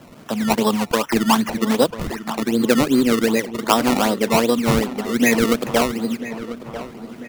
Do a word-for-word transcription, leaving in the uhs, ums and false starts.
കന്നുകാലി വകുപ്പ് തീരുമാനിച്ചിരിക്കുന്നത്. അതുകൊണ്ട് തന്നെ ഇതിനെതിരെ ഗതാഗത മേഖലയിലുള്ള